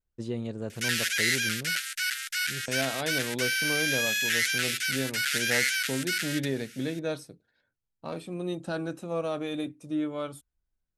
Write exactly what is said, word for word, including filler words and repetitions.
Gideceğin yer zaten on dakika yürüdün mü? Ya aynen, ulaşım öyle bak. Ulaşımda bir şey diyemem. Şehir açık olduğu için yürüyerek bile gidersin. Abi şimdi bunun interneti var abi, elektriği var,